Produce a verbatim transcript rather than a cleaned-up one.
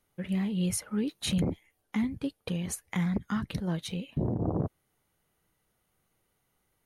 The area is rich in antiquities and archaeology.